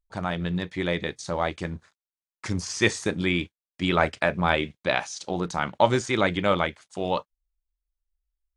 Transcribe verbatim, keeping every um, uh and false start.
can I manipulate it so I can consistently be like at my best all the time? Obviously, like, you know, like for